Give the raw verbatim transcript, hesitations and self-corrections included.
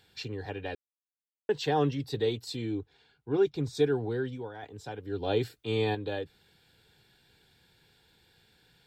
you're headed at. I'm going to challenge you today to really consider where you are at inside of your life and uh,